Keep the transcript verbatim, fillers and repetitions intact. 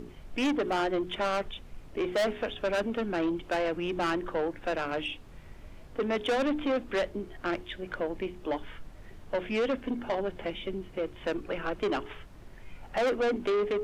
be the man in charge, these efforts were undermined by a wee man called Farage. The majority of Britain actually called his bluff. Of European politicians they had simply had enough. Out went David